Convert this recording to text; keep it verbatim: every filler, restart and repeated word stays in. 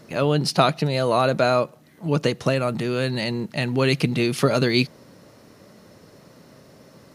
Owen's talked to me a lot about what they plan on doing and, and what it can do for other e